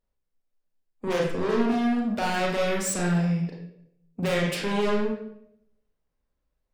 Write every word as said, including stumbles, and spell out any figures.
with Luna by their side, their trio